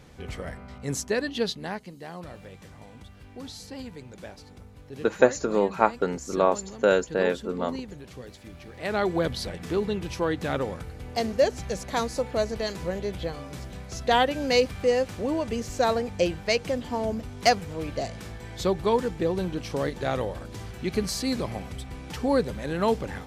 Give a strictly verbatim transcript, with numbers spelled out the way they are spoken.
attract. Instead of just knocking down our vacant homes, we're saving the best of them. The, the festival happens the last Thursday of the month. In Detroit's future at our website, building detroit dot org. And this is Council President Brenda Jones. Starting May fifth, we will be selling a vacant home every day. So go to building detroit dot org. You can see the homes, tour them at an open house,